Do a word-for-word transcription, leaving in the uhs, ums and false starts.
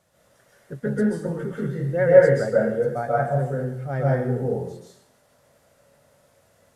The principal recruited various graduates by offering high rewards.